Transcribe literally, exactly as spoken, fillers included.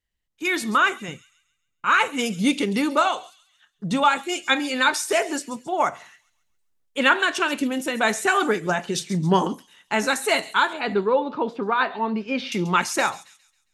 Here's my thing. I think you can do both. Do I think, I mean, and I've said this before, and I'm not trying to convince anybody to celebrate Black History Month. As I said, I've had the roller coaster ride on the issue myself.